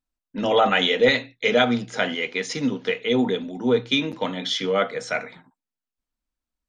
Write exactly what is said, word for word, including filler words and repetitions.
Nolanahi ere, erabiltzaileek ezin dute euren buruekin konexioak ezarri.